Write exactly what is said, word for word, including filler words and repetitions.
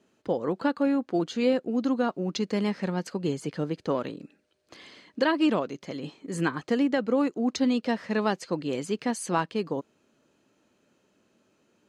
Poruka koju upućuje Udruga učitelja hrvatskog jezika u Viktoriji. Dragi roditelji, znate li da broj učenika hrvatskog jezika svake godine